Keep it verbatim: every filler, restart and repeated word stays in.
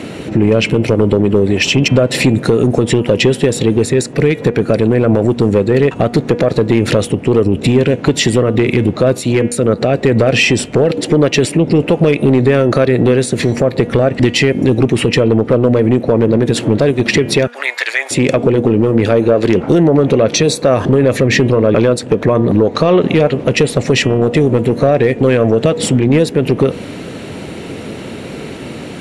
lui Iași pentru anul două mii douăzeci și cinci, dat fiind că în conținutul acestuia se regăsesc proiecte pe care noi le-am avut în vedere, atât pe partea de infrastructură rutieră, cât și zona de educație, sănătate, dar și sport. Spun acest lucru tocmai în ideea în care doresc să fim foarte clari de ce grupul social-democrat nu a mai venit cu amendamente suplimentare, cu excepția unei intervenții a colegului meu, Mihai Gavril. În momentul acesta, noi ne aflăm și într-o alianță pe plan local, iar acesta a fost și motivul pentru care noi am votat, subliniez, pentru că